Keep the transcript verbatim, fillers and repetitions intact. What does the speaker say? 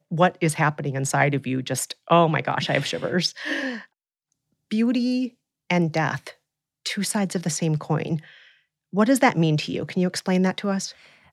what is happening inside of you just, oh my gosh, I have shivers. Beauty and death, two sides of the same coin. What does that mean to you? Can you explain that to us?